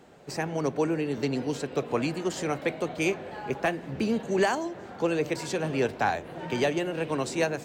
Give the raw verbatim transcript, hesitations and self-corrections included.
sean monopolio de ningún sector político, sino aspectos que están vinculados con el ejercicio de las libertades, que ya vienen reconocidas de